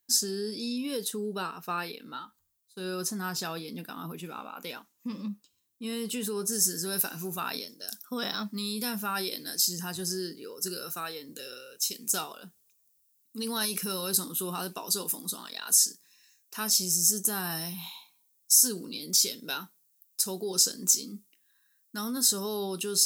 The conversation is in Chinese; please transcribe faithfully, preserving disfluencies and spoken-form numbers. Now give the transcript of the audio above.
十一月初吧发炎嘛，所以我趁他消炎就赶快回去把它拔掉。嗯，因为据说智齿是会反复发炎的。会啊，你一旦发炎了，其实它就是有这个发炎的前兆了。另外一颗为什么说它是饱受风霜的牙齿？它其实是在四五年前吧抽过神经，然后那时候就是